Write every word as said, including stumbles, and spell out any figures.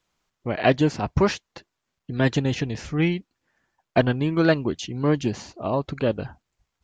Where edges are pushed, imagination is freed, and a new language emerges altogether.